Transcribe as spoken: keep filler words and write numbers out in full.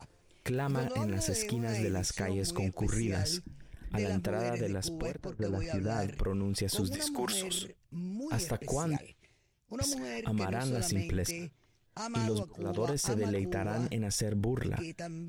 clama en las esquinas de las calles concurridas. A la entrada de las puertas de la ciudad pronuncia sus discursos. ¿Hasta cuándo amarán la simpleza? Y los burladores se deleitarán en hacer burla.